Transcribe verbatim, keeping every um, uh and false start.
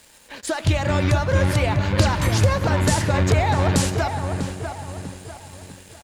Сокирую в руке, как Штефан захотел.